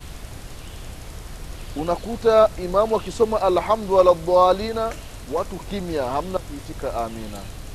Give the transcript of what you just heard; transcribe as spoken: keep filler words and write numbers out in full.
Unakuta imamu akisoma alhamdu ala dhalina, watu kimya, hamna kuitika amina.